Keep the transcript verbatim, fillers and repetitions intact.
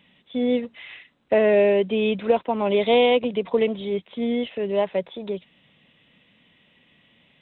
digestive, euh, des douleurs pendant les règles, des problèmes digestifs, de la fatigue, et cetera.